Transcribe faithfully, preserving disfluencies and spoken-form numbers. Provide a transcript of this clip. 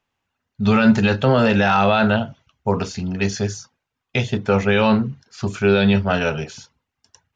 Durante la toma de La Habana por los ingleses, este torreón sufrió daños mayores.